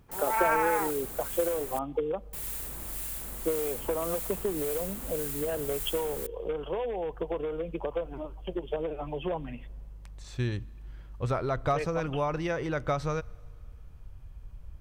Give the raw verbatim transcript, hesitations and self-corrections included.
Casa del casero del banco, ¿verdad? Que fueron los que estuvieron el día del hecho del robo que ocurrió el veinticuatro de enero en la sucursal del Banco Sudamérica. Sí. O sea, la casa del guardia y la casa de...